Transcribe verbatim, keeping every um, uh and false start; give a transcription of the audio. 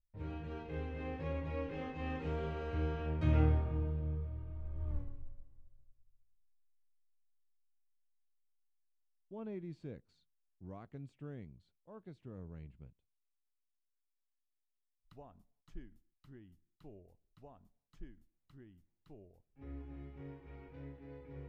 one eighty-six, Rockin' Strings, orchestra arrangement. One, two, three, four. One, two, three, four.